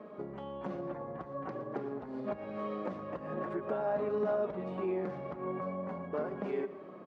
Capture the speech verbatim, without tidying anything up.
Everybody loved it here, but you.